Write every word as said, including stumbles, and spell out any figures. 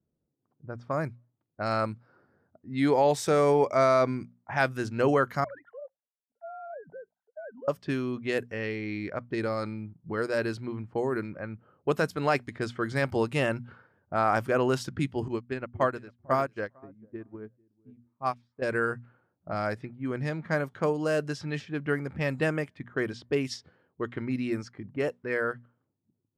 That's fine. Um, you also, um, have this Nowhere comedy love to get a update on where that is moving forward and and what that's been like because, for example, again, uh, I've got a list of people who have been a part of this project that you did with Steve Hofstetter. Uh, I think you and him kind of co-led this initiative during the pandemic to create a space where comedians could get their